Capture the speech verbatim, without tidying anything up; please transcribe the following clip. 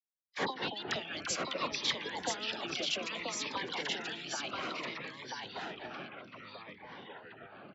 For many parents, for many parents, quarrel with their children is part of children's life.